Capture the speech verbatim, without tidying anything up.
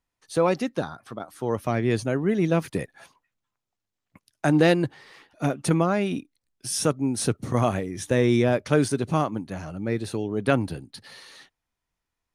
So I did that for about four or five years, and I really loved it. And then, uh, to my sudden surprise, they uh, closed the department down and made us all redundant.